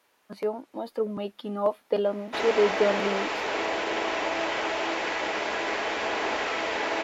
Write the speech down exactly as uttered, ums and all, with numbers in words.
Muestra un making of del anuncio de John Lewis.